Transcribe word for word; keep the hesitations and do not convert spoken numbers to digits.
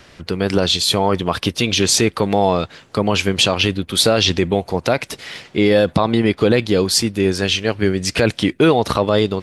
le domaine de la gestion et du marketing, je sais comment euh, comment je vais me charger de tout ça. J'ai des bons contacts et euh, parmi mes collègues, il y a aussi des ingénieurs biomédicaux qui eux ont travaillé dans